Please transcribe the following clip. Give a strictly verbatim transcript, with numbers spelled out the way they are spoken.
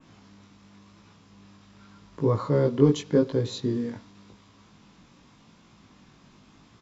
плохая дочь пятая серия